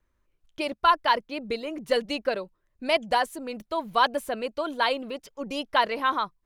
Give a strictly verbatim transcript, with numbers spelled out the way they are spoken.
ਕਿਰਪਾ ਕਰਕੇ ਬਿਲਿੰਗ ਜਲਦੀ ਕਰੋ! ਮੈਂ ਦਸ ਮਿੰਟ ਤੋਂ ਵੱਧ ਸਮੇਂ ਤੋਂ ਲਾਈਨ ਵਿੱਚ ਉਡੀਕ ਕਰ ਰਿਹਾ ਹਾਂ।